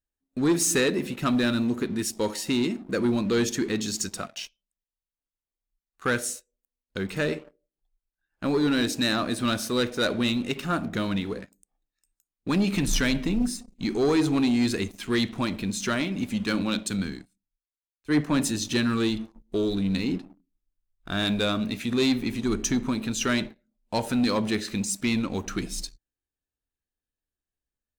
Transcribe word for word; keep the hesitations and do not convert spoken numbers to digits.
we've said, if you come down and look at this box here, that we want those two edges to touch. Press OK. And what you'll notice now is when I select that wing, it can't go anywhere. When you constrain things, you always want to use a three-point constraint if you don't want it to move. Three points is generally all you need. And um, if you leave, if you do a two-point constraint, often the objects can spin or twist.